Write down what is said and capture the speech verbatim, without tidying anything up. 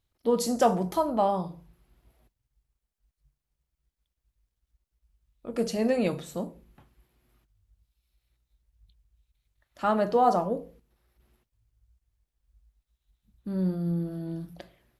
너 진짜 못한다. 왜 이렇게 재능이 없어? 다음에 또 하자고? 음,